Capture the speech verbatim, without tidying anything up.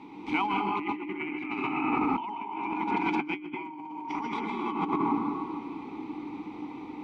Tell them keep your pants on. All right, let's have to make the ball. Trace it.